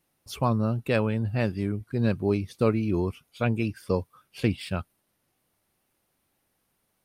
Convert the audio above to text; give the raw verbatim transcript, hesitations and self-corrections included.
Botswana gewyn heddiw gynebwy storïwr Llangeitho lleisiau.